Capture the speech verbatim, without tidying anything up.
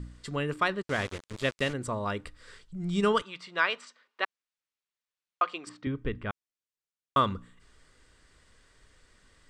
She wanted to fight the dragon. And Jeff Dennon's all like, you know what, you two knights? That's fucking stupid, guys. Um,